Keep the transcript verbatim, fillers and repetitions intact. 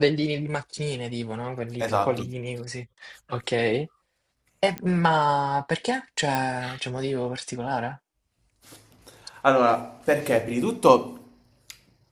Delle linee di macchinine, tipo, no? Quelli Esatto. piccolini, così. Ok. E, ma perché? C'è c'è un motivo particolare? Allora, perché prima di tutto